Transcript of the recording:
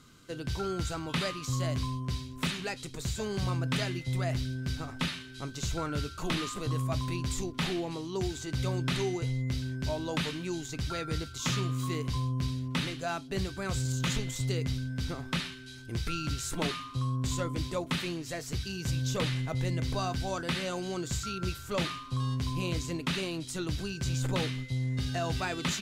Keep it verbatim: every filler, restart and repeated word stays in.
To the goons, I'm already set. If you like to presume I'm a deadly threat, huh? I'm just one of the coolest, but if I be too cool, I'ma lose it. Don't do it. All over music, wear it if the shoe fit. Nigga, I've been around since two stick, huh? And beady smoke, serving dope fiends, that's an easy choke. I've been above order, they don't wanna see me float. Hands in the game till Luigi spoke. Elvira